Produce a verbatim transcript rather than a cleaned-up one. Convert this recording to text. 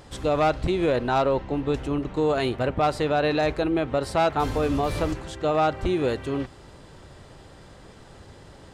खुशगवार थी वियो आहे। नारो कुंभ चूंडको ऐं भरपासे वारे इलाइक़नि में बरसात खां पोइ मौसम खुशगवार थी वियो आहे। चूंड